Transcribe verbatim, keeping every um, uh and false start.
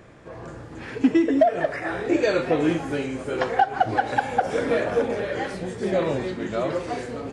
he, got, he got a police thing set up. He got a speak out.